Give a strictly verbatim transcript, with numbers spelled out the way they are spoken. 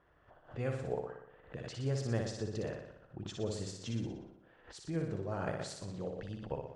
Therefore, that he has met the death which was his due, spare the lives of your people.